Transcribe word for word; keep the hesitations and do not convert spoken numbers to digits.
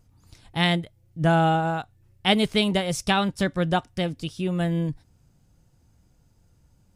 And the anything that is counterproductive to human